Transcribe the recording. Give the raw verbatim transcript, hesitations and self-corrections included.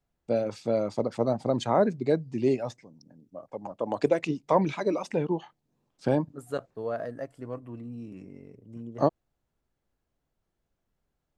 ف- ف- فانا فانا فانا مش عارف بجد ليه اصلا يعني. ما- طب ما طب ما كده اكل طعم الحاجه اللي اصلا هيروح. فاهم؟ بالظبط، هو الاكل برضو ليه ليه ليه اه.